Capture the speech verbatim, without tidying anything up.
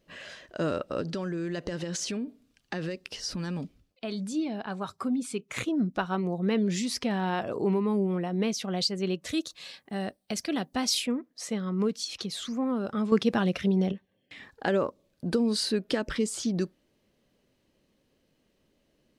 euh, dans le, la perversion avec son amant. Elle dit avoir commis ces crimes par amour, même jusqu'au moment où on la met sur la chaise électrique. Euh, est-ce que la passion, c'est un motif qui est souvent euh, invoqué par les criminels ? Alors, dans ce cas précis de